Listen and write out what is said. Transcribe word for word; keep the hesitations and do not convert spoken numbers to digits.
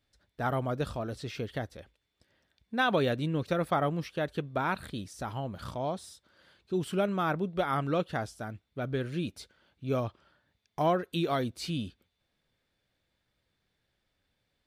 درآمد خالص شرکته. نباید این نکته رو فراموش کرد که برخی سهام خاص که اصولاً مربوط به املاک هستند و به ریت یا آر ای آی تی